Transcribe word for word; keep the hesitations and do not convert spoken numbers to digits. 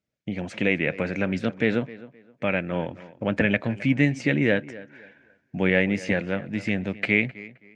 Digamos que la idea puede ser la misma, pero para no no mantener la confidencialidad, voy a iniciarla diciendo que